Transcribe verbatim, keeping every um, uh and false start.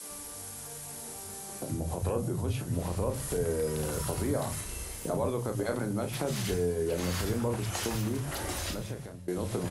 المخاطرات بيخش في مخاطرات فظيعه يعني. برضه كان بيعمل مشهد يعني مشهدين برضه شفتهم ليه، مشهد كان بينط